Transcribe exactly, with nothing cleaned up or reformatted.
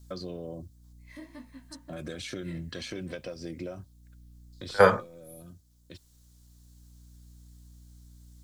Also äh, der schön, der Schönwettersegler. Ich, Ja. äh, ich